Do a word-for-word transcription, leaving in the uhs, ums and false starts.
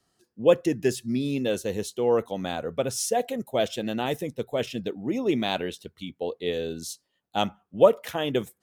what did this mean as a historical matter? But a second question, and I think the question that really matters to people is, um, what kind of